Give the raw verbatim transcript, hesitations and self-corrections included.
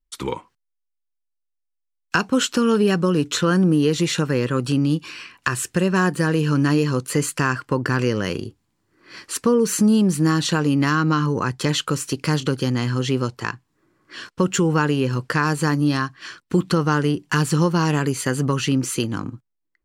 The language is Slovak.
Apoštolovia boli členmi Ježišovej rodiny a sprevádzali ho na jeho cestách po Galilei. Spolu s ním znášali námahu a ťažkosti každodenného života. Počúvali jeho kázania, putovali a zhovárali sa s Božím synom.